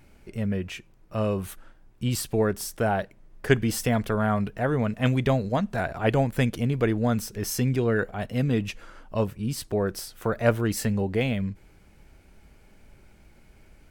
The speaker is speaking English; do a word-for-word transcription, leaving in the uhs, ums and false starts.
image of esports that could be stamped around everyone, and we don't want that. I don't think anybody wants a singular uh, image of esports for every single game.